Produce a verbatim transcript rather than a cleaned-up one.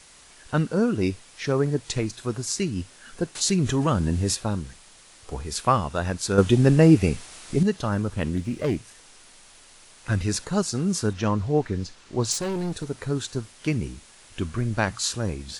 and early showing a taste for the sea that seemed to run in his family, for his father had served in the Navy in the time of Henry the Eighth, and his cousin, Sir John Hawkins, was sailing to the coast of Guinea to bring back slaves